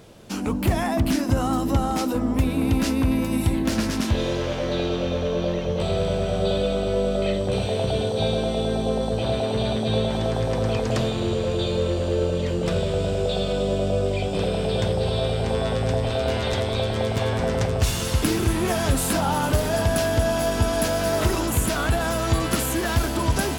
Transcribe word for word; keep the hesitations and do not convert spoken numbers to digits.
Lo que quedaba de mí. Y regresaré, cruzaré el desierto del